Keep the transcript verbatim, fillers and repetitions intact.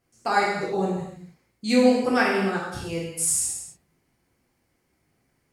start doon. Yung, kunwari, yung mga kids.